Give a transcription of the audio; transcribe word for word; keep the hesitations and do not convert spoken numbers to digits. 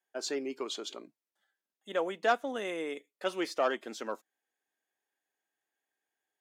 that same ecosystem? You know, we definitely, because we started consumer